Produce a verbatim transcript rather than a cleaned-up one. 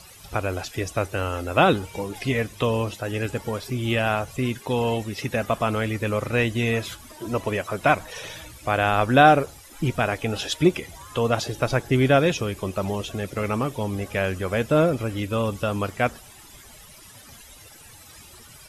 para las fiestas de Nadal, conciertos, talleres de poesía, circo, visita de Papá Noel y de los Reyes, no podía faltar. Para hablar y para que nos explique todas estas actividades, hoy contamos en el programa con Miquel Llobeta, regidor de Mercat.